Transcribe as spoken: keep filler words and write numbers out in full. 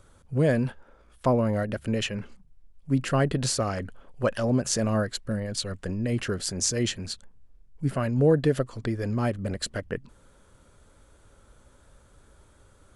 When, following our definition, we try to decide what elements in our experience are of the nature of sensations, we find more difficulty than might have been expected.